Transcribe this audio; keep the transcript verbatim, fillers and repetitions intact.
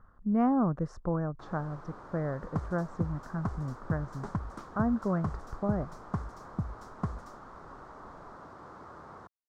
"Now," the spoiled child declared, addressing the company present, "I'm going to play."